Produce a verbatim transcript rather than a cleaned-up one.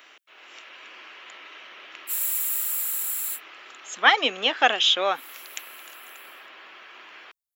с вами мне хорошо